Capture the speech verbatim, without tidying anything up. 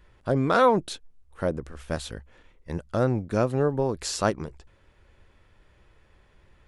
"I mount!" cried the professor in ungovernable excitement.